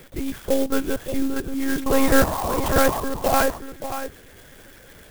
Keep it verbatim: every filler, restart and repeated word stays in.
He folded a few years later, tried to revive, revive.